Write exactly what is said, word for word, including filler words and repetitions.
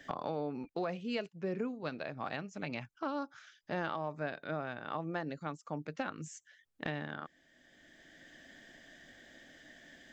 och, och är helt beroende, ja, än så länge, ha, av, av människans kompetens.